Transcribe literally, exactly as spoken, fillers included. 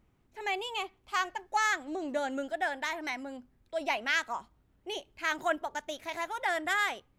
ทำไมนี่ไงทางตั้งกว้างมึงเดินมึงก็เดินได้ทำไมมึงตัวใหญ่มากเหรอนี่ทางคนปกติใครๆก็เดินได้